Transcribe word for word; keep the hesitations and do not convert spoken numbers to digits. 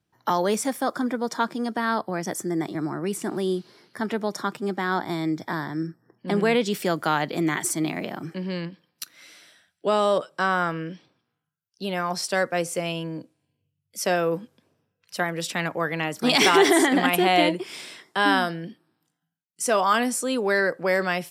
always have felt comfortable talking about, or is that something that you're more recently comfortable talking about? And um, and mm-hmm. where did you feel God in that scenario? Mm-hmm. Well, um, you know, I'll start by saying, so, sorry, I'm just trying to organize my yeah. thoughts in my head. Okay. Um, so honestly, where where my